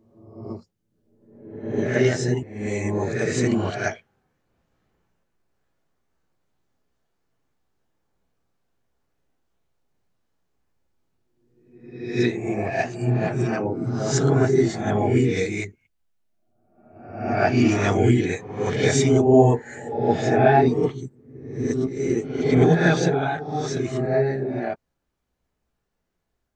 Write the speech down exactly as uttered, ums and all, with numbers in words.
Me gustaría ser, eh, me gustaría ser inmortal. Sí, inmortal, ina- inamovible. No sé cómo se dice, inamovible. eh, Inamovible. Porque así yo puedo observar y porque, eh, porque me gusta observar cómo se disfruta de la